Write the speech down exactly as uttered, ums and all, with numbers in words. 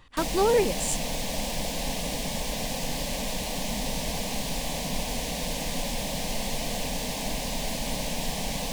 How glorious!